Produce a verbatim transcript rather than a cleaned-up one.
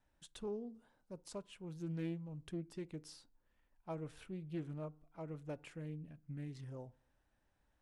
I was told that such was the name on two tickets out of three given up out of that train at Maze Hill.